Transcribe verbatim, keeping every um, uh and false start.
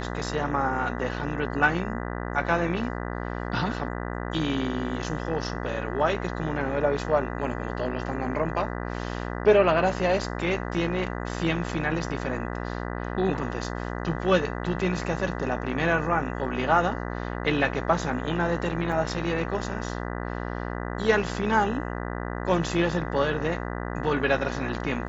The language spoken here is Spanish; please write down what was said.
que se llama The Hundred Line Academy. Ajá. Y es un juego súper guay, que es como una novela visual, bueno, como todos los Danganronpa, pero la gracia es que tiene cien finales diferentes. Uh. Entonces, tú puedes, tú tienes que hacerte la primera run obligada, en la que pasan una determinada serie de cosas, y al final consigues el poder de volver atrás en el tiempo.